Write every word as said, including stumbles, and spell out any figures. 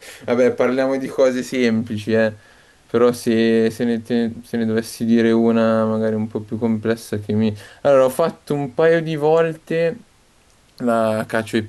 Vabbè, parliamo di cose semplici, eh. Però se, se ne, te- se ne dovessi dire una magari un po' più complessa che mi... Allora, ho fatto un paio di volte la cacio ai